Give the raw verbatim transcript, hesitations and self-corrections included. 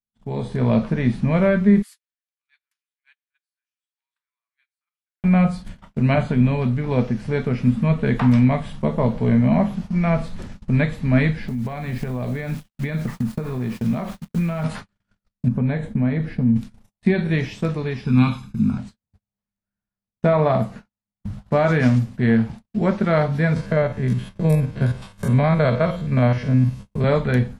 Skolas ielā trīs noraidīts. Par Mērsegu novada bibliotēkas lietošanas noteikumiem un maksas pakalpojumiem apstiprināts. Par nekustamā īpašumu Bānīšu ielā vienpadsmit sadalīšanu apstiprināts. Un par nekustamā īpašumu Ciedrīšu sadalīšanu apstiprināts. Tālāk pārējām pie otrā dienas kārtības punkta par mandātu apstiprināšanu Leldei